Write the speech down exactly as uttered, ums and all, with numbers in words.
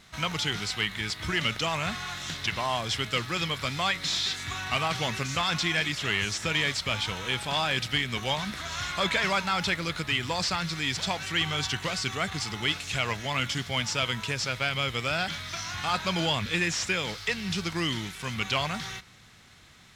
Number two this week is Prima Donna, DeBarge with The Rhythm of the Night, and that one from nineteen eighty-three is thirty-eight Special, If I'd Been the One. Okay, right now take a look at the Los Angeles top three most requested records of the week, care of one oh two point seven Kiss F M over there. At number one, it is still Into the Groove from Madonna.